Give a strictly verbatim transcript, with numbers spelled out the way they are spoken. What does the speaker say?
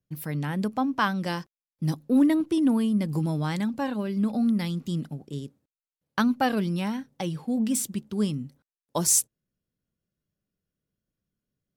Fernando Pampanga na unang Pinoy na gumawa ng parol noong nineteen oh eight. Ang parol niya ay Hugis Bituin o